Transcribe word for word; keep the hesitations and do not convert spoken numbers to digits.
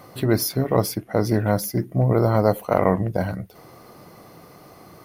که بسیار آسیب پذیر هستید مورد هدف قرار میدهند.